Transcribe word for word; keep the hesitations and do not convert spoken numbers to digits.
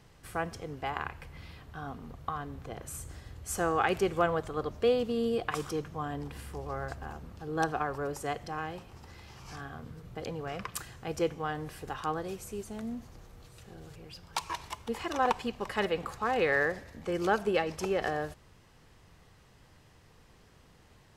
front and back um, on this. So I did one with a little baby. I did one for, um, I love our rosette die. Um, but anyway, I did one for the holiday season. So here's one. We've had a lot of people kind of inquire. They love the idea of